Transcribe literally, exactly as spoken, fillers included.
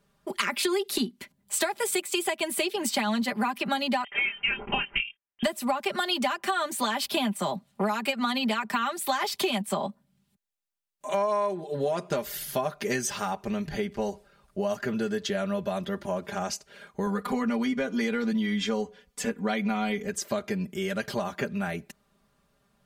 actually keep. Start the sixty second savings challenge at rocket money dot com. That's rocket money dot com slash cancel. rocket money dot com slash cancel. Oh, what the fuck is happening, people? Welcome to the General Banter Podcast. We're recording a wee bit later than usual. T- right now, it's fucking eight o'clock at night.